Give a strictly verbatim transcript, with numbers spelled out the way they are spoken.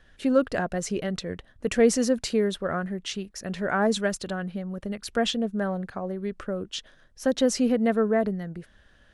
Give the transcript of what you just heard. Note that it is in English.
She looked up as he entered. The traces of tears were on her cheeks, and her eyes rested on him with an expression of melancholy reproach, such as he had never read in them before.